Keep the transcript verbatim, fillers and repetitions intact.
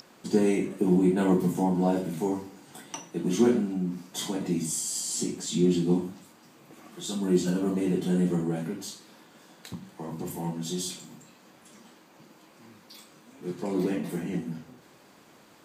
Today, we've never performed live before. It was written twenty-six years ago. For some reason, I never made it to any of our records or performances. We're probably waiting for him.